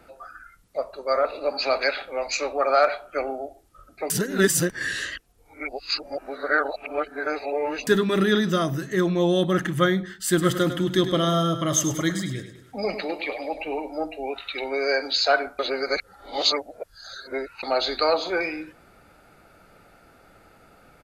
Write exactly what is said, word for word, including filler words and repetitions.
Para, vamos lá ver, vamos aguardar pelo... pelo... Essa... Ter uma realidade é uma obra que vem ser bastante útil para a, para a sua freguesia. Muito útil, muito, muito útil. É necessário fazer a vida mais idosa e